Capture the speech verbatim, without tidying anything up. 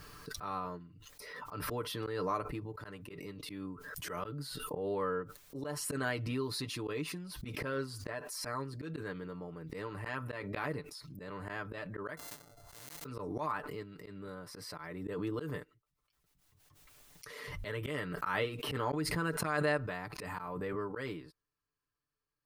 Um, unfortunately, a lot of people kind of get into drugs or less than ideal situations because that sounds good to them in the moment. They don't have that guidance. They don't have that direction. There's a lot in, in the society that we live in. And again, I can always kind of tie that back to how they were raised.